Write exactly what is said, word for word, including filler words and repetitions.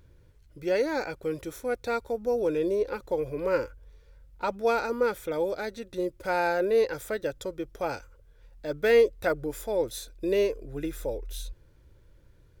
Beaeɛ a akwantufoɔ taa kɔbɔ wɔn ani akɔ nhoma a aboa ama aflawo agye din paa ne Afagyato bepɔ a ɛbɛn Tagbo Falls ne Woolly Falls.